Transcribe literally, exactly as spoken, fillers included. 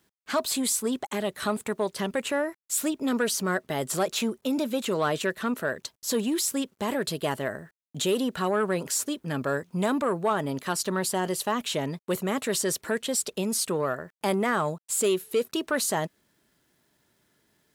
Helps you sleep at a comfortable temperature? Sleep Number Smart Beds let you individualize your comfort, so you sleep better together. J D Power ranks Sleep Number number one in customer satisfaction with mattresses purchased in-store. And now, save fifty percent.